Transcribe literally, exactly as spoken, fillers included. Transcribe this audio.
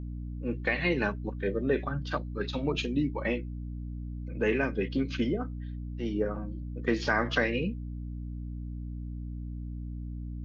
Ừm, cái này là một cái vấn đề quan trọng ở trong mỗi chuyến đi của em, đấy là về kinh phí á. Thì, ờ, cái giá vé